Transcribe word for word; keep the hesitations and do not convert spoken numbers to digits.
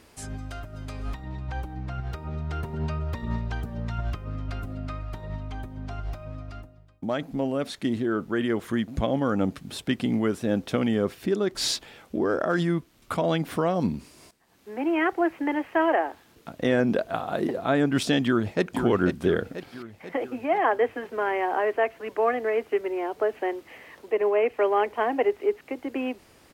Mike Malevsky here at Radio Free Palmer, and I'm speaking with Antonia Felix. Where are you calling from? Minneapolis, Minnesota. And I, I understand you're headquartered there. Yeah, this is my, uh, I was actually born and raised in Minneapolis and been away for a long time, but it's it's good to be